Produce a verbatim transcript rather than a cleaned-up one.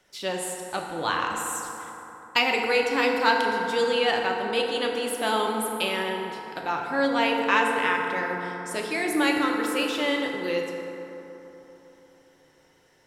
Just a blast. I had a great time talking to Julia about the making of these films and about her life as an actor. So here's my conversation with